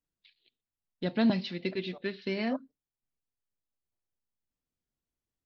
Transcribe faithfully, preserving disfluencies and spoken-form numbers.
Il y a plein d'activités que tu peux faire.